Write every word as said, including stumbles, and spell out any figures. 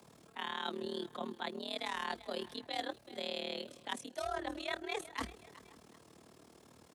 a mi compañera coequiper de casi todos los viernes.